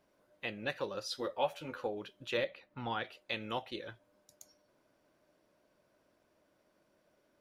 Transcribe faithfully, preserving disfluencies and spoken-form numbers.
and Nicholas were often called Jack, Mike and Nokia.